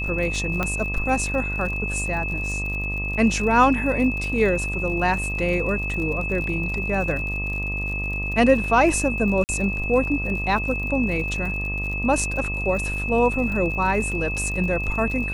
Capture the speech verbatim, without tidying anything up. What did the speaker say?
separation must oppress her heart with sadness, and drown her in tears for the last day or two of their being together. And advice of the most important and applicable nature must of course flow from her wise lips in their parting